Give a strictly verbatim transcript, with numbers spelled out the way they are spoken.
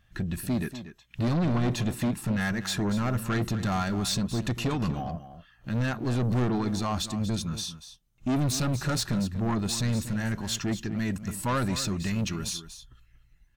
could defeat it. The only way to defeat fanatics who were not afraid to die was simply to kill them all, and that was a brutal, exhausting business. Even some Kuskans bore the same fanatical streak that made the Farthi so dangerous.